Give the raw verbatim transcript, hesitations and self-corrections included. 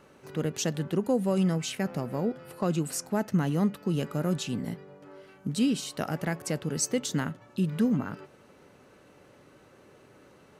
który przed drugą wojną światową wchodził w skład majątku jego rodziny. Dziś to atrakcja turystyczna i duma.